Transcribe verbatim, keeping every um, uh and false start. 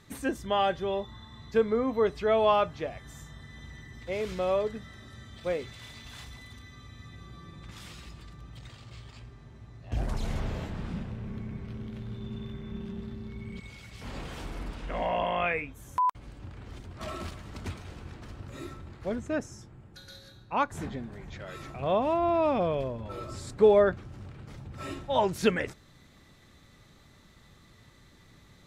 this module to move or throw objects. Aim mode. Wait. Nice. What is this? Oxygen recharge. Oh, score. Ultimate.